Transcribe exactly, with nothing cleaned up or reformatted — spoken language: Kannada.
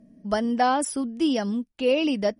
ಬಂದಾ ಸುದ್ದಿಯಂ ಕೇಳಿದತ್